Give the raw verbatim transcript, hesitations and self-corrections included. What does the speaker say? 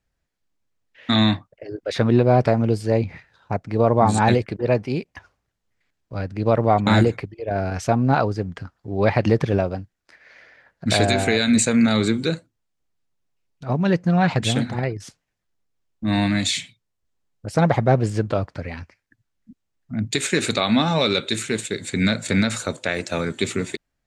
اه. البشاميل بقى هتعمله ازاي؟ هتجيب اربع معالق ازاي؟ كبيرة دقيق، وهتجيب اربع معالق تمام. كبيرة سمنة او زبدة، وواحد لتر لبن. مش هتفرق آه يعني سمنة او زبدة؟ هما الاتنين واحد زي مش. ما انت عايز. اه ماشي. بس انا بحبها بالزبدة اكتر يعني. بتفرق في طعمها ولا بتفرق في في الن- في النفخة بتاعتها ولا بتفرق في